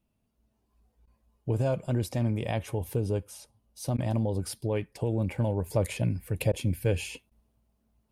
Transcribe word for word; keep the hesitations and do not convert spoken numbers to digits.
Without understanding the actual physics, some animals exploit total internal reflection for catching fish.